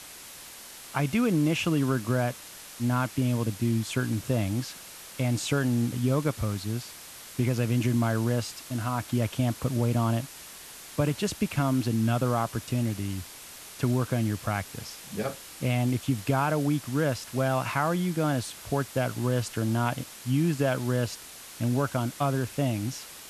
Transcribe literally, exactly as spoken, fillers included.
I do initially regret not being able to do certain things and certain yoga poses because I've injured my wrist in hockey. I can't put weight on it. But it just becomes another opportunity to work on your practice. Yep. And if you've got a weak wrist, well, how are you going to support that wrist or not use that wrist and work on other things